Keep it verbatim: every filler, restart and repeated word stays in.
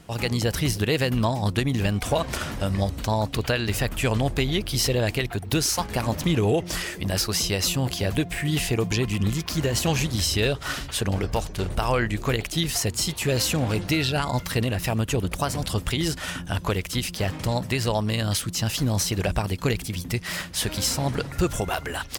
Organisatrice de l'événement en deux mille vingt-trois, un montant total des factures non payées qui s'élève à quelque deux cent quarante mille euros. Une association qui a depuis fait l'objet d'une liquidation judiciaire. Selon le porte-parole du collectif, cette situation aurait déjà entraîné la fermeture de trois entreprises. Un collectif qui attend désormais un soutien financier de la part des collectivités, ce qui semble peu probable.